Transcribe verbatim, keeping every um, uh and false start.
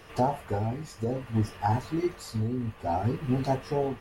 Tough guys dealt with athletes named Guy, not actual